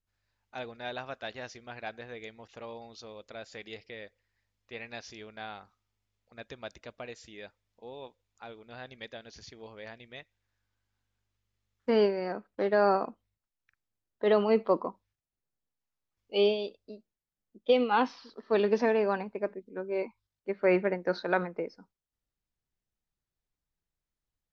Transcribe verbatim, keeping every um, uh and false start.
¿Alguna de las batallas así más grandes de Game of Thrones o otras series que tienen así una, una temática parecida? O algunos de anime, también no sé si vos ves anime. Sí, veo, pero, pero muy poco. Eh, ¿y qué más fue lo que se agregó en este capítulo que, que fue diferente o solamente eso?